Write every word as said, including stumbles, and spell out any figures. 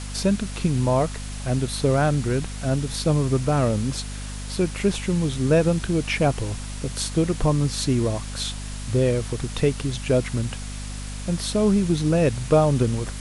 sent of King Mark, and of Sir Andred, and of some of the barons, Sir Tristram was led unto a chapel that stood upon the sea rocks, there for to take his judgment. And so he was led bounden with